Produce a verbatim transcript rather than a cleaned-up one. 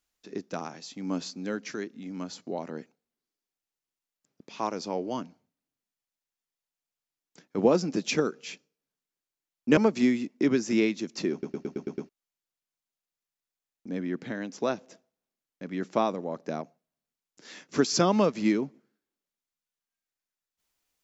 it dies. You must nurture it. You must water it. The pot is all one. It wasn't the church. Some of you, it was the age of two. Maybe your parents left. Maybe your father walked out. For some of you,